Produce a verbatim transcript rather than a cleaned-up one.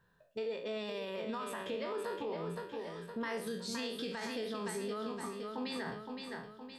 É, é, nossa, aquele é muito bom. Mas o de que vai feijãozinho, eu não comi não.